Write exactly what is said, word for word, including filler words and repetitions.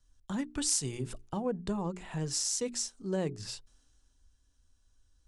I perceive our dog has six legs.